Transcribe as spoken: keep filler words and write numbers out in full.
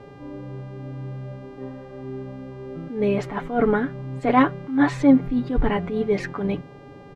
De esta forma, será más sencillo para ti desconectar